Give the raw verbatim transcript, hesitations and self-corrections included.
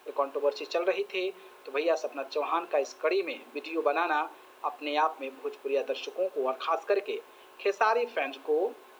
ये कंट्रोवर्सी चल रही थी। तो भैया सपना चौहान का इस कड़ी में वीडियो बनाना अपने आप में भोजपुरिया दर्शकों को और ख़ास करके खेसारी फैंस को